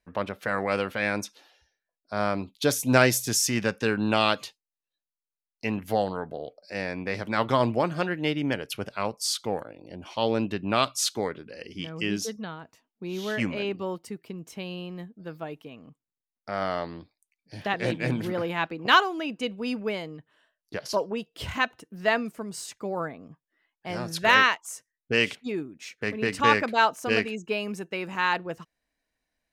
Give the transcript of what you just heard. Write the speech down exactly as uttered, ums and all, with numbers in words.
a bunch of fair weather fans. Um, just nice to see that they're not invulnerable, and they have now gone one hundred eighty minutes without scoring, and Haaland did not score today. He no, is he did not. We were human. able to contain the Viking. Um, that made and, me and, really happy. Not only did we win, yes, but we kept them from scoring, and yeah, that's, that's big, huge. Big, when you big, talk big, about some big. of these games that they've had with